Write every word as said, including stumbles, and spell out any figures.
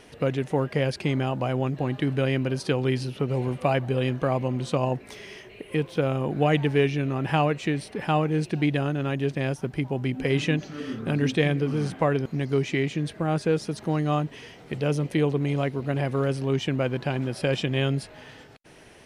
Budget forecast came out by one point two billion dollars, but it still leaves us with over five billion dollars problem to solve. It's a wide division on how it should, how it is to be done, and I just ask that people be patient, understand that this is part of the negotiations process that's going on. It doesn't feel to me like we're going to have a resolution by the time the session ends.